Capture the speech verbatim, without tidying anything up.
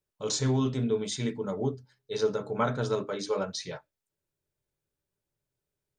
El seu últim domicili conegut és el de Comarques del País Valencià.